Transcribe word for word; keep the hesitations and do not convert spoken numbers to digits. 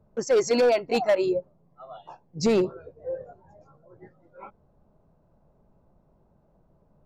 से इसलिए एंट्री करी है जी।